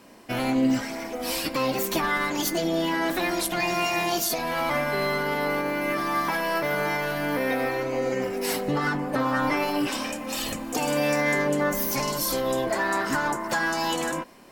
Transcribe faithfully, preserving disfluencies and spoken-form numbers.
Es kann ich dir versprechen. Dabei, der muss sich überhaupt